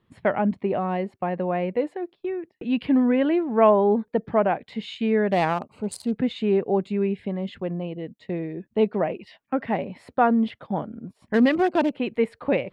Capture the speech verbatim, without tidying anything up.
for under the eyes, by the way. They're so cute. You can really roll the product to sheer it out for a super sheer or dewy finish when needed too. They're great. Okay, sponge cons. Remember, I've got to keep this quick.